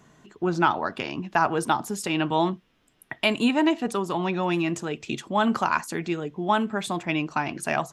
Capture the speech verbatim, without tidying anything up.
was not working. That was not sustainable. And even if it was only going in to like teach one class or do like one personal training client, because I also